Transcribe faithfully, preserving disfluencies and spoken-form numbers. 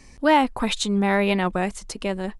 Where? questioned Mary and Alberta together.